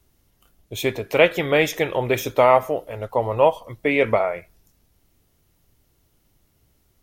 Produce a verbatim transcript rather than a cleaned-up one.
Der sitte trettjin minsken om dizze tafel en der komme noch in pear by.